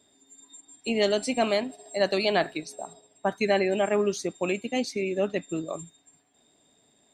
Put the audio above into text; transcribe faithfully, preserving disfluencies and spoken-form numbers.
Ideològicament era ateu i anarquista, partidari d'una revolució política i seguidor de Proudhon.